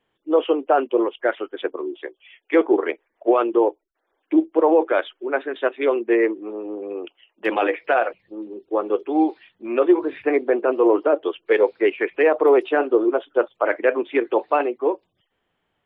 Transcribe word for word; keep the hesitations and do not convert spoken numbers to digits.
no son tantos los casos que se producen. ¿Qué ocurre? Cuando tú provocas una sensación de, de malestar, cuando tú, no digo que se estén inventando los datos, pero que se esté aprovechando de una situación para crear un cierto pánico,